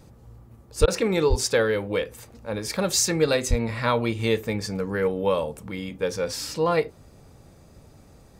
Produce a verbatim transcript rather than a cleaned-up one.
So that's giving you a little stereo width, and it's kind of simulating how we hear things in the real world. We, there's a slight